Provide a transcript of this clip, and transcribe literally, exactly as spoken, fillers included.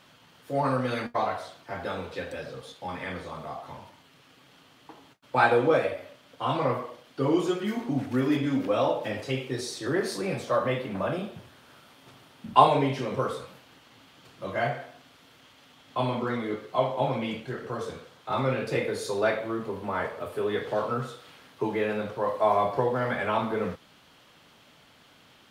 four hundred million products have done with Jeff Bezos on Amazon dot com. By the way, I'm gonna, those of you who really do well and take this seriously and start making money, I'm gonna meet you in person, okay? I'm gonna bring you, I'm, I'm gonna meet in person. I'm gonna take a select group of my affiliate partners who get in the pro, uh, program, and I'm gonna